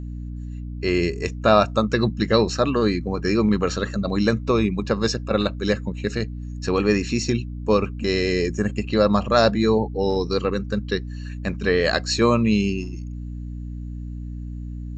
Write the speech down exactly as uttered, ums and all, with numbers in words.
eh, está bastante complicado usarlo y como te digo, mi personaje anda muy lento y muchas veces para las peleas con jefes se vuelve difícil porque tienes que esquivar más rápido o de repente entre, entre acción y,